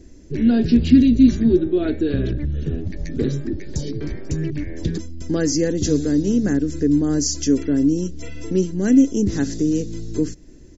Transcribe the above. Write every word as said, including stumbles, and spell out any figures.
Like a کلیدیش بود باید بست بود. مازیار جبرانی معروف به ماز جبرانی میهمان این هفته گفت